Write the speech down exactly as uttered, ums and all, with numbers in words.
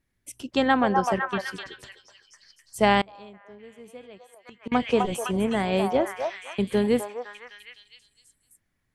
Es que ¿quién la mandó a ser prostituta? O sea, entonces es el estigma que les tienen a ellas. Entonces,